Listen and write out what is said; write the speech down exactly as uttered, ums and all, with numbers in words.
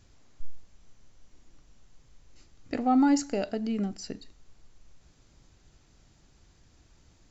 первомайская одиннадцать